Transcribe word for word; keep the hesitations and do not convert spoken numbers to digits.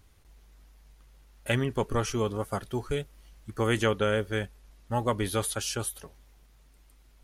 Emil poprosił o dwa fartuchy i powiedział do Ewy: — Mogłabyś zostać siostrą.